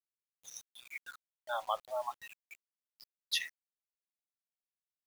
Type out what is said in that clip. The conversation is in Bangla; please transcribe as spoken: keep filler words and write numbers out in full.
মাধ্যমে আমাদের